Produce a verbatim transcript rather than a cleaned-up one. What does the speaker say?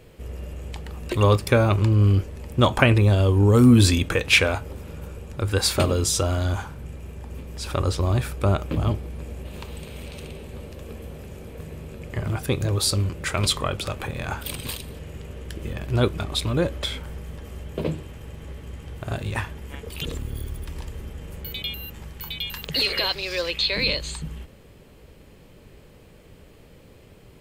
Vodka, mm, not painting a rosy picture of this fella's uh, this fella's life, but well. Yeah, and I think there was some transcribes up here. Yeah, nope, that was not it. Uh, yeah. You've got me really curious.